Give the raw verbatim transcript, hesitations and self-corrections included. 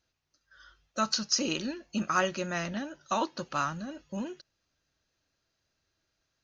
Dazu zählen im Allgemeinen Autobahnen und